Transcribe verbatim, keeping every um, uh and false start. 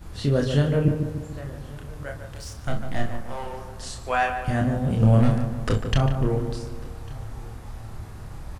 She was generally on an old square piano in one of the top rooms.